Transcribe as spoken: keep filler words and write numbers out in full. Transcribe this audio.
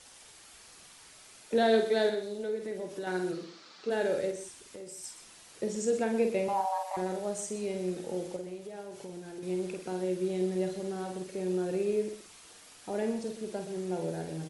Claro, claro, eso es lo que tengo plan. Claro, es, es, ese es el plan que tengo. Algo así en, o con ella o con alguien que pague bien media jornada, porque en Madrid ahora hay mucha explotación laboral en la